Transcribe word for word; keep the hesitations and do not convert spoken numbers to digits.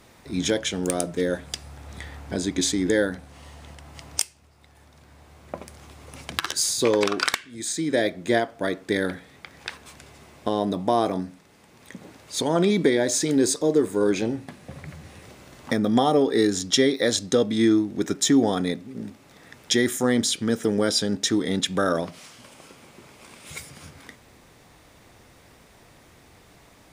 ejection rod there. As you can see there. So you see that gap right there on the bottom. So on eBay I seen this other version, and the model is J S W with a two on it. J-frame Smith and Wesson two inch barrel.